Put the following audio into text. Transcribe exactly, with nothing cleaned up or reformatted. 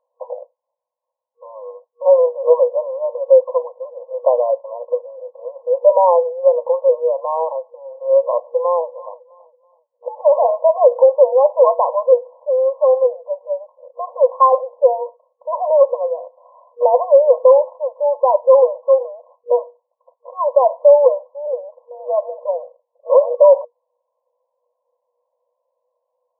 嗯，那你比如说每天你面对的客户群体是大概什么样的客户群体？比如学生吗？还是医院的工作人员吗？还是一些老师吗？还是什么？其实我感觉在这里工作应该是我打过最轻松的一个兼职，就是他一天几乎没有什么人，来的人也都是住在周围居民的，住在周围居民区的那种楼里头。